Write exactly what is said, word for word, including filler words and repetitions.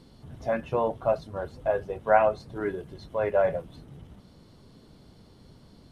potential customers as they browse through the displayed items.